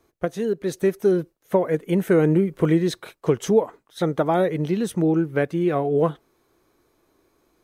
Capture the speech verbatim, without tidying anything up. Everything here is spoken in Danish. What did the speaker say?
Partiet blev stiftet for at indføre en ny politisk kultur, som der var en lille smule værdi og ord.